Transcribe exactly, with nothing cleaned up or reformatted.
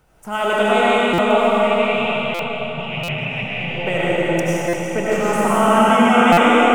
ใช่แล้วก็ไม่เป็นเป็นภาษา